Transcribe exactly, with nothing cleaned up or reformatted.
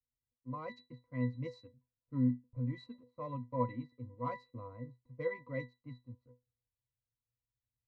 Light is transmitted through pellucid solid bodies in Rice lines to very great distances.